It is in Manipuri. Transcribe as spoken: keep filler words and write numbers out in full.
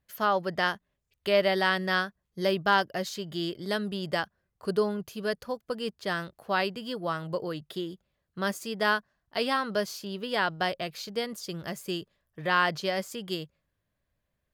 ꯐꯥꯎꯕꯗ ꯀꯦꯔꯥꯂꯥꯅ ꯂꯩꯕꯥꯛ ꯑꯁꯤꯒꯤ ꯂꯝꯕꯤꯗ ꯈꯨꯗꯣꯡꯊꯤꯕ ꯊꯣꯛꯄꯒꯤ ꯆꯥꯡ ꯈ꯭ꯋꯥꯏꯗꯒꯤ ꯋꯥꯡꯕ ꯑꯣꯏꯈꯤ, ꯃꯁꯤꯗ ꯑꯌꯥꯝꯕ ꯁꯤꯕ ꯌꯥꯕ ꯑꯦꯛꯁꯤꯗꯦꯟꯠꯁꯤꯡ ꯑꯁꯤ ꯔꯥꯖ꯭ꯌ ꯑꯁꯤꯒꯤ